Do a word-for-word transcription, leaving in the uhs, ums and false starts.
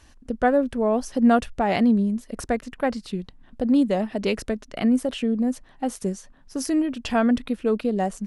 The brother of dwarfs had not by any means expected gratitude, but neither had they expected any such rudeness as this, so soon they determined to give Loki a lesson.